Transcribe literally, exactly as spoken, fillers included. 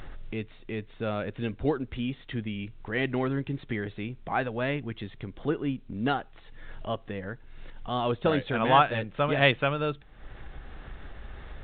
It's it's uh, it's an important piece to the Grand Northern Conspiracy, by the way, which is completely nuts up there. Uh, I was telling right. Sir and Matt a lot, that and some, yeah. hey, some of those